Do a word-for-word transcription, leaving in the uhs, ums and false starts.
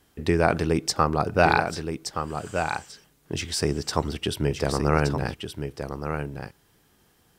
Do that and delete time like that. Do that and delete time like that. As you can see, the toms have just moved down on their own now. Just moved down on their own now.